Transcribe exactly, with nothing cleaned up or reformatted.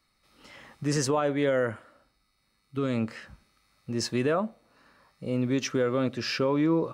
This is why we are doing this video, in which we are going to show you